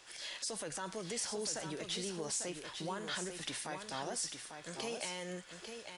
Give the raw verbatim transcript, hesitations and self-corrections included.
So for example, this whole set you actually will save one hundred fifty-five dollars. Okay, and